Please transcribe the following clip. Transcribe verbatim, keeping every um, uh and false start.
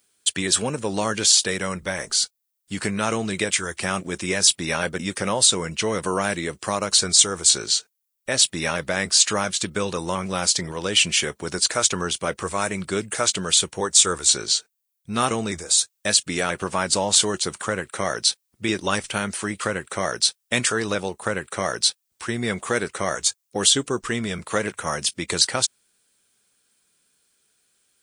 S B I is one of the largest state-owned banks. You can not only get your account with the S B I, but you can also enjoy a variety of products and services. S B I Bank strives to build a long-lasting relationship with its customers by providing good customer support services. Not only this, S B I provides all sorts of credit cards, be it lifetime free credit cards, entry-level credit cards, premium credit cards, or super premium credit cards, because customers